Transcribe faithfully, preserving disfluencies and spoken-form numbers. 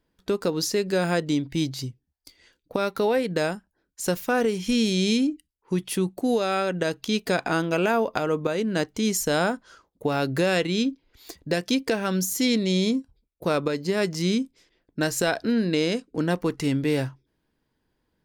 kutoka Busega hadi Mpiji. Kwa kawaida, safari hii huchukua dakika angalau arobaini na tisa kwa gari, dakika hamsini kwa bajaji na saa nne unapotembea.